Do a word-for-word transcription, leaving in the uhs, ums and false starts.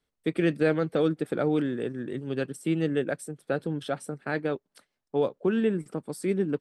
فكرة زي ما انت قلت في الأول ال- المدرسين اللي الأكسنت بتاعتهم مش أحسن حاجة. هو كل التفاصيل اللي